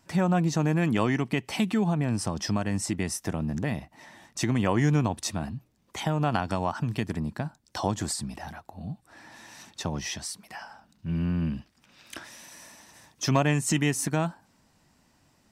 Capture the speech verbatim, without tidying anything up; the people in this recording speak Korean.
태어나기 전에는 여유롭게 태교하면서 주말엔 씨비에스 들었는데 지금은 여유는 없지만 태어난 아가와 함께 들으니까 더 좋습니다 라고 적어주셨습니다. 음, 주말엔 씨비에스가